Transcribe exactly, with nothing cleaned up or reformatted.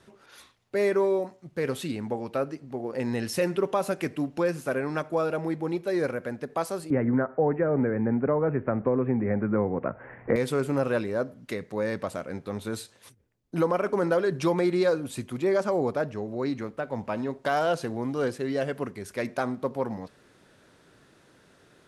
Pero, pero sí, en Bogotá, di- Bogo- en el centro pasa que tú puedes estar en una cuadra muy bonita y de repente pasas y hay una olla donde venden drogas y están todos los indigentes de Bogotá. Eso es una realidad que puede pasar. Entonces, lo más recomendable, yo me iría, si tú llegas a Bogotá, yo voy, yo te acompaño cada segundo de ese viaje porque es que hay tanto por mostrar.